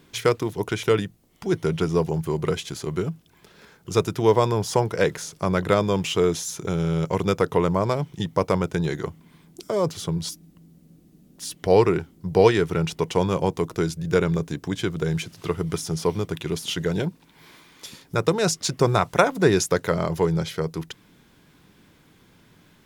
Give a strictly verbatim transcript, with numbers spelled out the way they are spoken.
Światów określali płytę jazzową, wyobraźcie sobie, zatytułowaną Song X, a nagraną przez e, Ornetta Colemana i Pata Meteniego. A to są spory, boje wręcz toczone o to, kto jest liderem na tej płycie. Wydaje mi się to trochę bezsensowne, takie rozstrzyganie. Natomiast czy to naprawdę jest taka wojna światów?